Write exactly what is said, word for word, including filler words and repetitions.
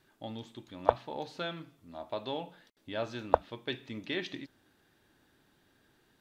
On ustúpil na ef osem, napadol, jazdec na ef päť, tým keď ešte